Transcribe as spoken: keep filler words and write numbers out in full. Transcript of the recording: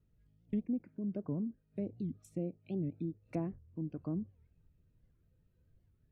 picnic punto com, P I C N I K punto com.